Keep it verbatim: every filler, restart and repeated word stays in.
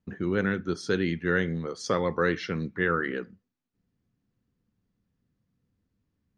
who entered the city during the celebration period.